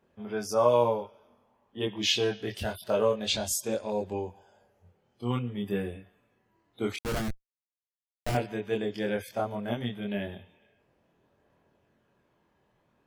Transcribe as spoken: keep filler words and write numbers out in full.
رضا یه گوشه به کفترا نشسته آب و دون میده. دکترم درد دل گرفتم و نمیدونه.